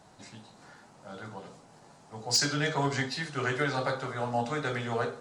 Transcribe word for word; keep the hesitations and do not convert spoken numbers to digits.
de gourde. Donc on s'est donné comme objectif de réduire les impacts environnementaux et d'améliorer